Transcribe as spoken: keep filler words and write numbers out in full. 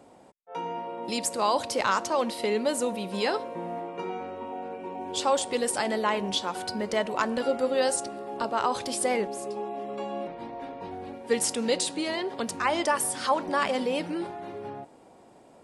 Liebst du auch Theater und Filme, so wie wir? Schauspiel ist eine Leidenschaft, mit der du andere berührst, aber auch dich selbst. Willst du mitspielen und all das hautnah erleben?